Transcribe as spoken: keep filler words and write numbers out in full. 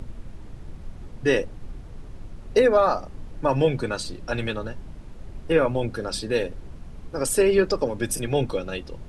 で、絵は、まあ文句なし、アニメのね。絵は文句なしで、なんか声優とかも別に文句はないと。